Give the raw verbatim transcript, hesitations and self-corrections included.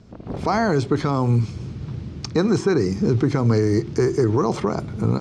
Fire has become, in the city, has become a, a, a real threat. And